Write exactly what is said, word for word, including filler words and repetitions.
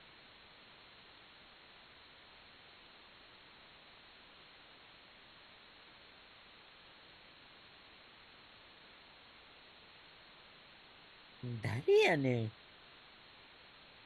誰やねん。